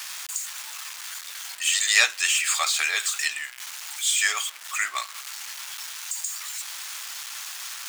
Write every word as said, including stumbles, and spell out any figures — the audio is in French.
Gilliatt déchiffra ces lettres et lut « Sieur Clubin ».